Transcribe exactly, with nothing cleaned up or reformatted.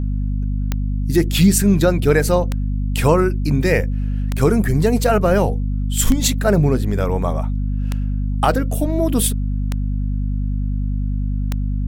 이제 기승전결에서 결인데 결은 굉장히 짧아요. 순식간에 무너집니다. 로마가. 아들 콤모두스